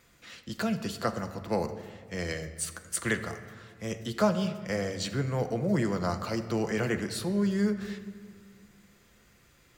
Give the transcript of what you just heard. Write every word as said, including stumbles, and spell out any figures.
いかに的確な言葉を、えー、つ作れるか、えー、いかに、えー、自分の思うような回答を得られる、そういう